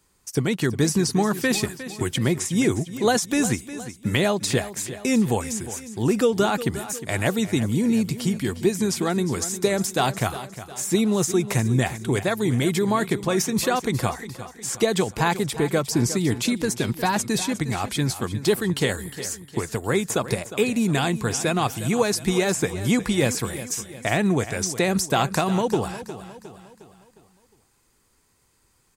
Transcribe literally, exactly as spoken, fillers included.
to make your business more efficient, which makes you less busy. Mail checks, invoices, legal documents, and everything you need to keep your business running with Stamps dot com. Seamlessly connect with every major marketplace and shopping cart. Schedule package pickups and see your cheapest and fastest shipping options from different carriers, with rates up to eighty-nine percent off U S P S and U P S rates. And with the Stamps dot com mobile app.